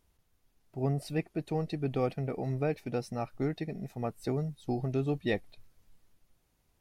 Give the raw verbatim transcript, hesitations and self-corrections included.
Brunswick betont die Bedeutung der Umwelt für das nach gültigen Informationen suchende Subjekt.